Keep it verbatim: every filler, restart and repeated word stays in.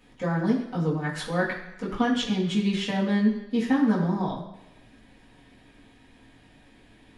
Darling of the Waxwork, the Punch and Judy Showman, you found them all.